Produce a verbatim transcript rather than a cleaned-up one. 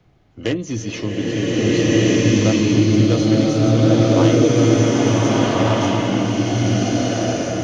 Wenn Sie sich schon betreten müssen, dann tun Sie das wenigstens mit einem Wein.